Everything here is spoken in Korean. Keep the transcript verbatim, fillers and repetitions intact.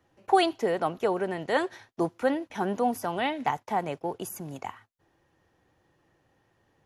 포인트 넘게 오르는 등 높은 변동성을 나타내고 있습니다.